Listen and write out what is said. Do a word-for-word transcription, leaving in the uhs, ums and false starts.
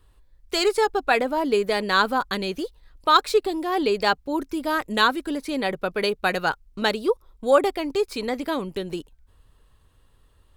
తెరచాప పడవ లేదా నావ అనేది పాక్షికంగా లేదా పూర్తిగా నావికులచే నడపబడే పడవ మరియు ఓడ కంటే చిన్నదిగా ఉంటుంది.